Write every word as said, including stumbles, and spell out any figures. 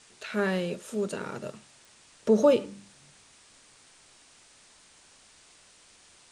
太复杂的，不会。